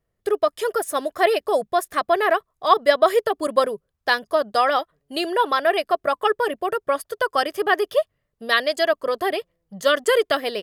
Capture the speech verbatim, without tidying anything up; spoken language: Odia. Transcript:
କର୍ତ୍ତୃପକ୍ଷଙ୍କ ସମ୍ମୁଖରେ ଏକ ଉପସ୍ଥାପନାର ଅବ୍ୟବହିତ ପୂର୍ବରୁ ତାଙ୍କ ଦଳ ନିମ୍ନ ମାନର ଏକ ପ୍ରକଳ୍ପ ରିପୋର୍ଟ ପ୍ରସ୍ତୁତ କରିଥିବା ଦେଖି ମ୍ୟାନେଜର କ୍ରୋଧରେ ଜର୍ଜରିତ ହେଲେ।